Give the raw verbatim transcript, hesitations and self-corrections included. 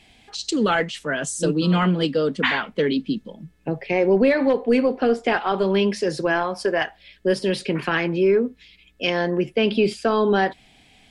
It's too large for us. So mm-hmm. we normally go to about thirty people. Okay. Well, we're, we'll, we will post out all the links as well so that listeners can find you. And we thank you so much.